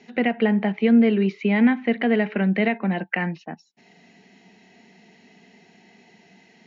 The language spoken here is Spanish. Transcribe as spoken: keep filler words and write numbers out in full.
próspera plantación de Luisiana cerca de la frontera con Arkansas.